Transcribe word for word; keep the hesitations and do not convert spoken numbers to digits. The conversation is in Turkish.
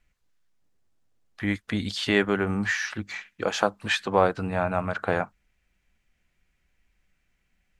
Büyük bir ikiye bölünmüşlük yaşatmıştı Biden yani Amerika'ya.